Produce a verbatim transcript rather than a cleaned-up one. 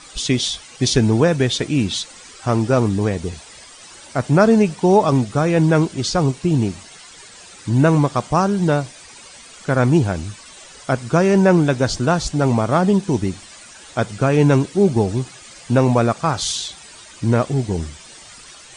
nineteen six hanggang nine. At narinig ko ang gaya ng isang tinig ng makapal na karamihan at gaya ng lagaslas ng maraming tubig at gaya ng ugong ng malakas na ugong.